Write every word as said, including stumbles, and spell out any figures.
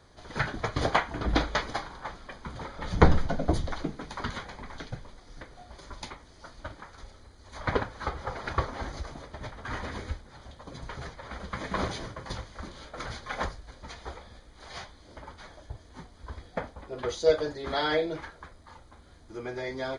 Number seventy-nine, Luminenia